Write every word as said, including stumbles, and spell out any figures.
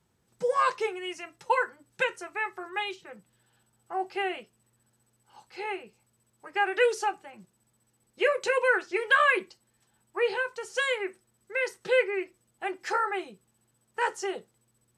blocking these important bits of information. Okay. Okay. We gotta do something. YouTubers, unite! We have to save Miss Piggy and Kermie. That's it.